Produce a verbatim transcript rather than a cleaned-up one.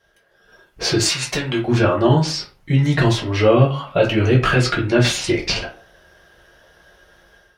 Ce système de gouvernance, unique en son genre, a duré presque neuf siècles.